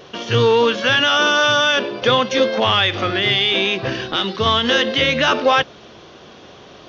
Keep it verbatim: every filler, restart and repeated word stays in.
Susanna, don't you cry for me. I'm gonna dig up what